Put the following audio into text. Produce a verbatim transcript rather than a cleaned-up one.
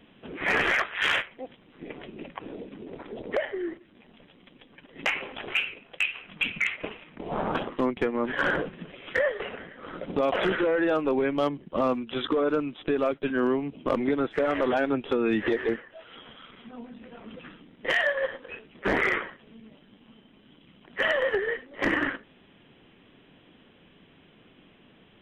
Okay, ma'am. The officer's already on the way, ma'am. Um, just go ahead and stay locked in your room. I'm gonna stay on the line until you get here.